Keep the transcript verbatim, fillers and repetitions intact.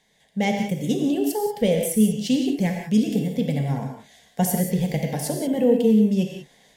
මෑතකදී New south වේල්ස්හි ජීවිතයක් බිලිගෙන තිබෙනවා. වසර තිහකට පසු මෙම රෝගයෙන් මිය